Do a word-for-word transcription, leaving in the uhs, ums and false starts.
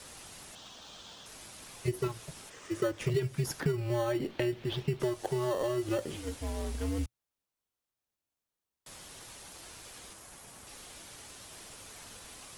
C'est ça, c'est ça, tu l'aimes plus que moi, elle, je sais pas quoi, oh, là, je vais pas vraiment...